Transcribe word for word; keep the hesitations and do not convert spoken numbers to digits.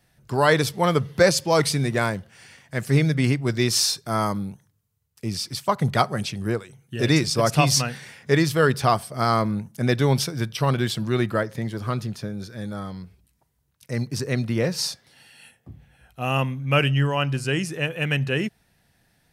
Greatest, one of the best blokes in the game. And for him to be hit with this um, is is fucking gut-wrenching, really. Yeah, it is. It's like tough, he's, mate. It is very tough. Um, and they're doing, they're trying to do some really great things with Huntington's and um, M, is it M D S? Um, motor neurone disease, M N D.